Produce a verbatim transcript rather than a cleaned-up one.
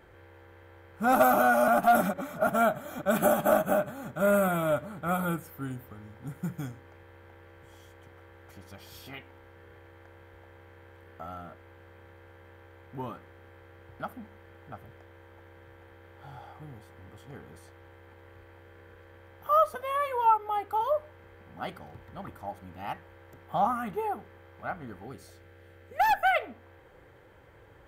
That's pretty funny. Piece of shit. Uh, what? Nothing. Nothing. Where is English? Here it is. Oh, so there you are, Michael. Michael? Nobody calls me that. Oh, I do. What happened to your voice? Nothing!